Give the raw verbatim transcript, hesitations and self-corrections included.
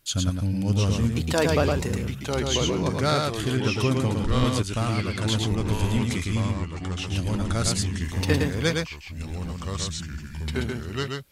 שאנחנו מאוד אוהבים. איתי בלטר. איתי בלטר. אגב, התחיל לדרכו עם כמובן את זה פעם בלקה של לא בבנים כהים, ירון הקספי, כאלה. ירון הקספי, כאלה.